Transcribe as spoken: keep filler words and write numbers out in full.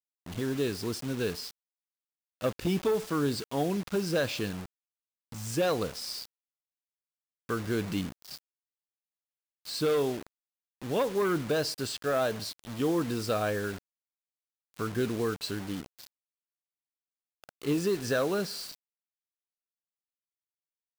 Here it is. Listen to this. A people for his own possession, zealous for good deeds. So, what word best describes your desire for good works or deeds? Is it zealous?